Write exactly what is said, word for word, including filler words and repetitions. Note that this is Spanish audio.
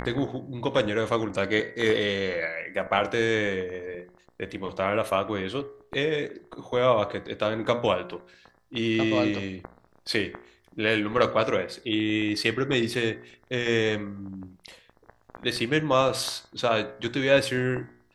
Tengo un, ju- un compañero de facultad que, eh, eh, que aparte de, de tipo estar en la facu y eso, eh, juega básquet, está en Campo Alto. Campo Alto. Y sí, el número cuatro es. Y siempre me dice, em, decime más, o sea, yo te voy a decir